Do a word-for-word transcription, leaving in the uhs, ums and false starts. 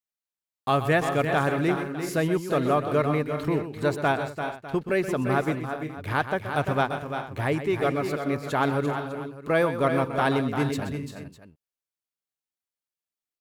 अभ्यासकर्ताहरूले संयुक्त लक गर्ने थ्रो जस्ता थुप्रै सम्भावित घातक अथवा घाइते गर्न सक्ने चालहरू प्रयोग गर्न तालिम दिन्छन्।